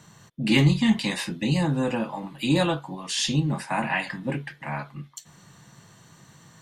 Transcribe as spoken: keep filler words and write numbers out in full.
Gjinien kin ferbien wurde om earlik oer syn of har eigen wurk te praten.